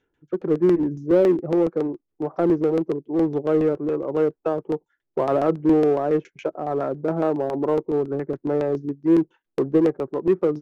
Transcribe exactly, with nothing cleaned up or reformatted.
الفكرة دي إزاي هو كان محامي زي ما أنت بتقول صغير للقضايا بتاعته وعلى قده وعايش في شقة على قدها مع مراته اللي هي كانت مي عز الدين والدنيا كانت لطيفة.